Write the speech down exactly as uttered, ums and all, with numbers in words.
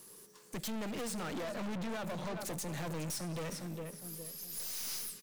The kingdom is not yet, and we do have a hope that's in heaven someday.